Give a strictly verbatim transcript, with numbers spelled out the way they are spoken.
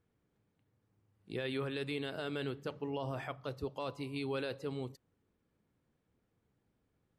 يا أيها الذين آمنوا اتقوا الله حق تقاته ولا تموتن